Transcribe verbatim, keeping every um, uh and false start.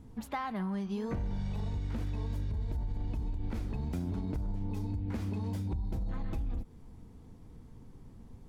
I'm starting with you.